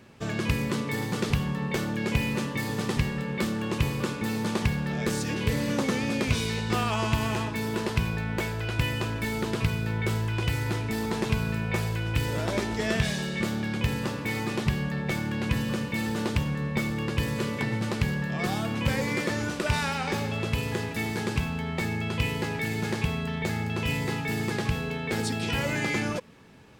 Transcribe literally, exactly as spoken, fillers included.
To carry you